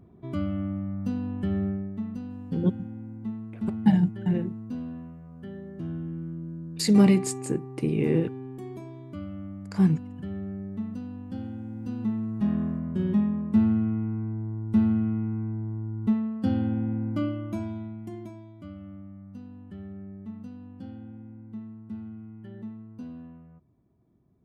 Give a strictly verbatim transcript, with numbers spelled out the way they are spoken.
うん。分かる分かる。惜しまれつつっていう感じ。